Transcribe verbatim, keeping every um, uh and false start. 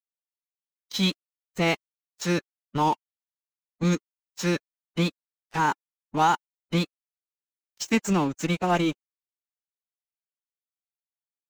き、せ、つ、の、う、つ、り、か、わ、り。季節の移り変わり。